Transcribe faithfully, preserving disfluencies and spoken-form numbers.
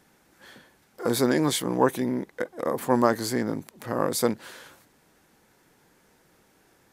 as an Englishman working uh, for a magazine in Paris, and